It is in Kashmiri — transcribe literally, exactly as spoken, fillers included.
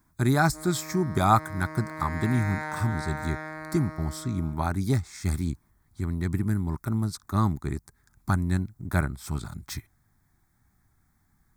ریاستس چھُ بیٛاکھ نقد آمدنی ہُنٛد اہم ذٔریعہٕ تِم پۄنٛسہٕ یِم واریاہ شہری یِم نیبرِمٮ۪ن مُلکن منٛز کٲم کٔرِتھ پننٮ۪ن گرن سوزان چھِ۔